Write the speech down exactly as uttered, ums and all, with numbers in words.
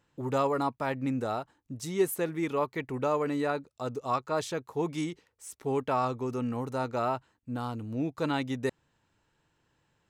ಉಡಾವಣಾ ಪ್ಯಾಡ್ನಿಂದ ಜಿ.ಎಸ್.ಎಲ್.ವಿ. ರಾಕೆಟ್ ಉಡಾವಣೆಯಾಗ್ ಅದ್ ಆಕಾಶಕ್ ಹೋಗಿ ಸ್ಫೋಟ ಆಗೋದನ್ ನೋಡ್ದಾಗ ನಾನ್ ಮೂಕನಾಗಿದ್ದೆ.